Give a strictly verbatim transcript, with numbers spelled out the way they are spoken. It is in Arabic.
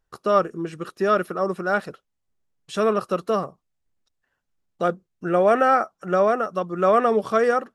اختار مش باختياري في الاول وفي الاخر، مش انا اللي اخترتها. طيب لو انا لو انا طب لو انا مخير